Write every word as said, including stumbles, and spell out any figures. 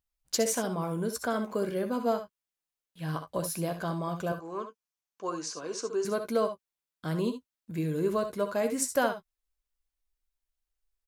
मातशें सांबाळूनच काम कर रे बाबा. ह्या असल्या कामाक लागून पयसोय सुबेज वतलो आनी वेळय वतलो काय दिसता.